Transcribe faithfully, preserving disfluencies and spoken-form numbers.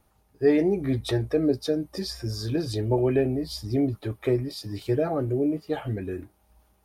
D ayen i yeǧǧan tamettant-is tezlez imawlan-is d yimeddukal-is d kra n win i t-iḥemmlen.